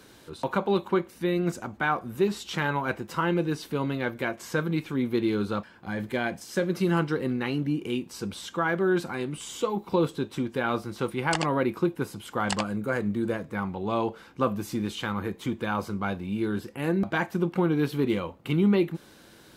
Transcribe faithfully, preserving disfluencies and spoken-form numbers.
A couple of quick things about this channel. At the time of this filming, I've got seventy-three videos up. I've got one thousand seven hundred ninety-eight subscribers. I am so close to two thousand, so if you haven't already, click the subscribe button. Go ahead and do that down below. Love to see this channel hit two thousand by the year's end. Back to the point of this video. Can you make